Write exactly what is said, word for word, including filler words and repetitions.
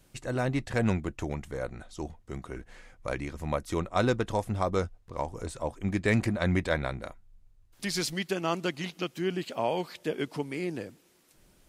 nicht allein die Trennung betont werden, so Bünkel. Weil die Reformation alle betroffen habe, brauche es auch im Gedenken ein Miteinander. Dieses Miteinander gilt natürlich auch der Ökumene.